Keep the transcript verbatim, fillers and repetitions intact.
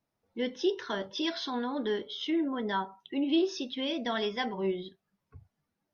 Le titre tire son nom de Sulmona, une ville située dans les Abruzzes.